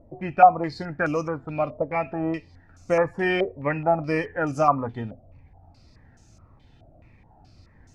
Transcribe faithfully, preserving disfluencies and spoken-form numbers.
ਕੀਤਾ ਅਮਰੀਕ ਸਿੰਘ ਢਿੱਲੋਂ ਦੇ ਸਮਰਥਕਾਂ ਤੇ ਪੈਸੇ ਵੰਡਣ ਦੇ ਇਲਜ਼ਾਮ ਲੱਗੇ ਨੇ।